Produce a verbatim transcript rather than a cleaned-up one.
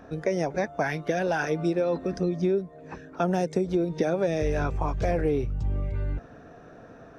Các nhà các bạn trở lại video của Thu Dương. Hôm nay Thu Dương trở về Fort Erie.